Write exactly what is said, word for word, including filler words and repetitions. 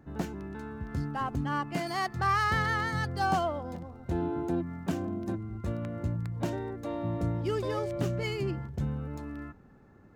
Stop knocking at my door. You used to be